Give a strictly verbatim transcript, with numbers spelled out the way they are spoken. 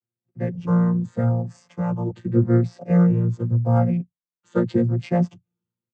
that germ cells travel to diverse areas of the body, such as the chest,